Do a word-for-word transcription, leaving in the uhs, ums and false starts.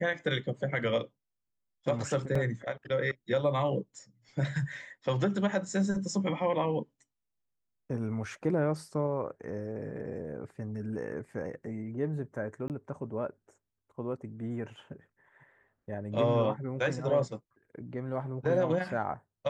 الكاركتر اللي كان فيه حاجه غلط، فاخسر المشكلة تاني، فعارف اللي هو ايه، يلا نعوض. ففضلت بقى لحد الساعه ستة الصبح بحاول اعوض. المشكلة يا اسطى، آه، في ان ال... في الجيمز بتاعت لول بتاخد وقت، بتاخد وقت كبير. يعني الجيم اه الواحد ده ممكن عايز يقعد، دراسه. الجيم الواحد لا ممكن لا يقعد ويعني ساعة.